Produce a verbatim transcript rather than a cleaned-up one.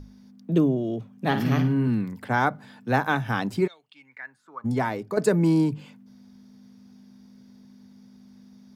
ดูนะคะอืมครับและอาหารที่เรากินกันส่วนใหญ่ก็จะมี